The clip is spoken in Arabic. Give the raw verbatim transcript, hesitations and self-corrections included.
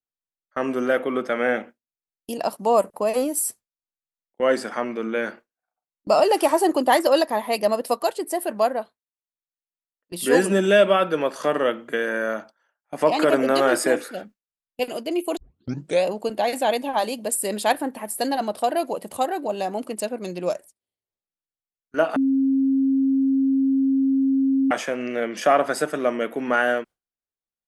الحمد لله كله تمام. ايه الاخبار؟ كويس. كويس الحمد لله. بقول لك يا حسن، كنت عايزه اقول لك على حاجه. ما بتفكرش تسافر بره بإذن للشغل؟ الله بعد ما اتخرج آه، يعني هفكر كان ان انا قدامي اسافر. فرصه كان قدامي فرصه وكنت عايزه اعرضها عليك، بس مش عارفه انت هتستنى لما تتخرج وتتخرج ولا ممكن تسافر من دلوقتي. لا، عشان مش هعرف اسافر لما يكون معايا